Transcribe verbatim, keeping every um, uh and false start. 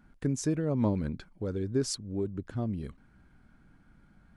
Consider a moment whether this would become you.